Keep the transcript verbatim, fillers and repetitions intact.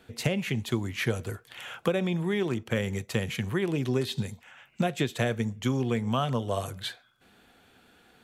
attention to each other. But I mean really paying attention, really listening, not just having dueling monologues.